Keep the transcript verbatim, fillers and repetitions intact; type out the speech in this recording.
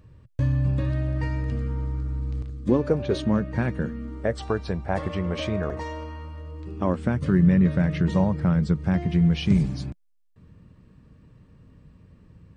Welcome to Smart Packer, experts in packaging machinery. Our factory manufactures all kinds of packaging machines.